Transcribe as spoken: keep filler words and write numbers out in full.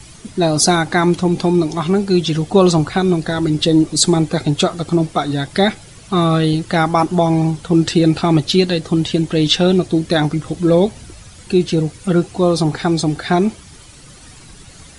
แล้วอุตสาหกรรมทมทมหนังอ่ะนั่นคือจิรุกลสำคัญของการเป็นเจนอุสมันแต่ขันเจาะแต่ขนมปะยากะการบาดบองทนเทียนธรรมจีได้ทนเทียนเปรเชอร์ในตู้แต่งพิภพโลกคือจิรุกลสำคัญสำคัญ